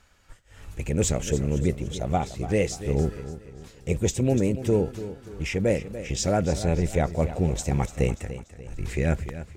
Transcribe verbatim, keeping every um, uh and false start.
perché noi siamo solo un obiettivo, salvarsi, il resto, e in questo momento dice beh, ci sarà da rifiare qualcuno, stiamo attenti, rifiare.